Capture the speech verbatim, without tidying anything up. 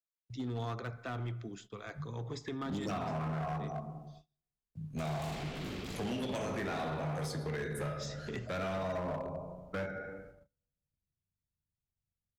continuo a grattarmi pustole, ecco, ho questa immagine. No, no, no, comunque portati l'aula per sicurezza, sì. Però per...